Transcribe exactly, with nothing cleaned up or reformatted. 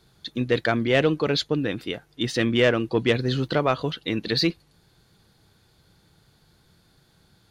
intercambiaron correspondencia y se enviaron copias de sus trabajos entre sí.